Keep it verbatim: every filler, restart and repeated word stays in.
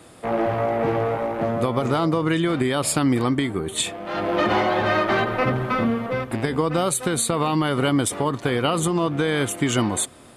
Dobar dan, dobri ljudi, ja sam Milan Bigović. Gde god da ste, sa vama je Vreme sporta i razuma, gde stižemo